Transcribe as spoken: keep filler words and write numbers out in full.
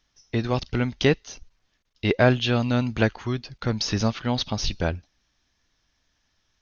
Edward Plunkett et Algernon Blackwood comme ses influences principales.